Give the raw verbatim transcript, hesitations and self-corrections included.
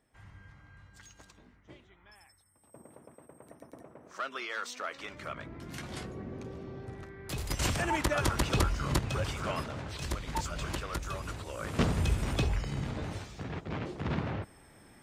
Changing mags. Friendly airstrike incoming. Enemy down! Hunter killer drone ready on them. Winning this hunter killer drone deployed.